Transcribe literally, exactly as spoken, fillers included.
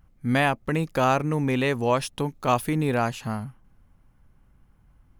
ਮੈਂ ਆਪਣੀ ਕਾਰ ਨੂੰ ਮਿਲੇ ਵਾਸ਼ ਤੋਂ ਕਾਫ਼ੀ ਨਿਰਾਸ਼ ਹਾਂ।